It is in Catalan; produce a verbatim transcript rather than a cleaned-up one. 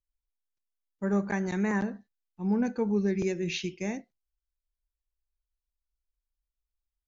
Però Canyamel, amb una cabuderia de xiquet...